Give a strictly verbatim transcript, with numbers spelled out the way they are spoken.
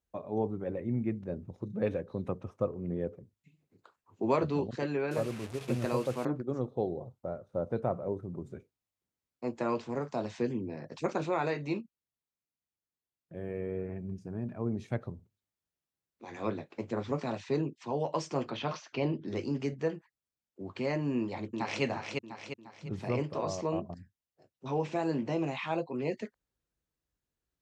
هو بيبقى لئيم جدا، فخد بالك وانت بتختار امنياتك. انت وبرضو ممكن خلي تختار بالك، البوزيشن انت لو يحطك فيه اتفرجت بدون القوه ف... فتتعب قوي في البوزيشن. انت لو اتفرجت على فيلم اتفرجت على فيلم علاء الدين. آه من زمان قوي مش فاكره. ما انا هقول لك، انت لو اتفرجت على فيلم فهو اصلا كشخص كان لئيم جدا، وكان يعني بتاع خدع خدع خدع خدع، بالظبط فانت اه اصلا اه هو فعلا دايما هيحقق لك امنياتك.